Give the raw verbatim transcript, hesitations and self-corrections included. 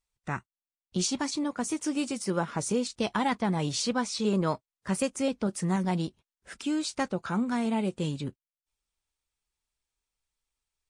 た。石橋の仮設技術は派生して新たな石橋への仮設へとつながり、普及したと考えられている。